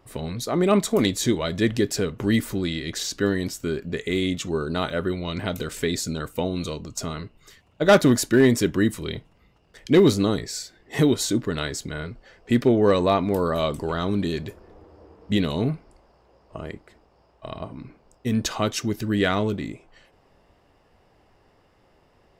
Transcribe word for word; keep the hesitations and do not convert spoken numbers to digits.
phones. I mean, I'm twenty-two. I did get to briefly experience the, the age where not everyone had their face in their phones all the time. I got to experience it briefly, and it was nice. It was super nice, man. People were a lot more uh, grounded, you know, like um, in touch with reality.